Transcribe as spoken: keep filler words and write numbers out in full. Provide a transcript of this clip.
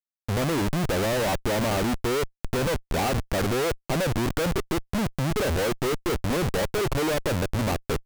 મને એવી દવાઓ આપવામાં આવી છે જેનો સ્વાદ કડવો અને દુર્ગંધ એટલી તીવ્ર હોય છે કે હું બોટલ ખોલવા પણ નથી માંગતો.